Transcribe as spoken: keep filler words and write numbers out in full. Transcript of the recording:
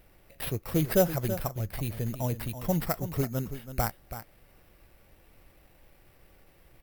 Recruiter, having cut my teeth in I T contract recruitment, back, back.